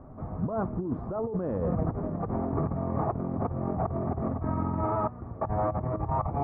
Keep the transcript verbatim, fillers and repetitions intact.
Marcos Salomé.